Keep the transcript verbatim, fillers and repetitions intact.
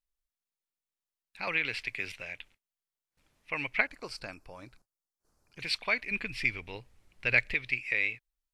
How realistic is that? From a practical standpoint, it is quite inconceivable that activity A